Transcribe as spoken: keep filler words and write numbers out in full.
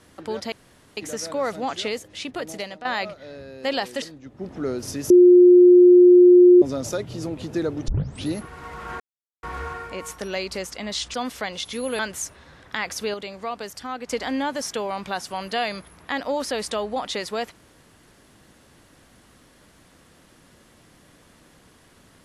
couple takes a score of watches, she puts it in a bag. They left the... Du couple, c'est dans un sac, ils ont quitté la boutique. It's the latest in a strong French jeweler. Axe-wielding robbers targeted another store on Place Vendôme and also stole watches worth